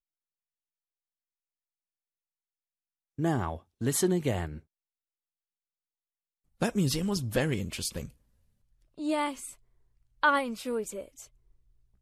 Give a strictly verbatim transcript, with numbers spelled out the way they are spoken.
Now, listen again. That museum was very interesting. Yes, I enjoyed it.